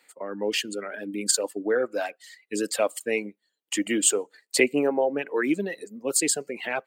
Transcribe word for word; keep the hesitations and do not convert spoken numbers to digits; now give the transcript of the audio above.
our emotions and, our, and being self-aware of that is a tough thing to do. So taking a moment, or even let's say something happens